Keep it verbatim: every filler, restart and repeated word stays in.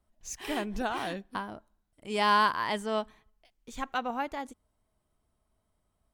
Skandal. Ja, also ich habe aber heute, als ich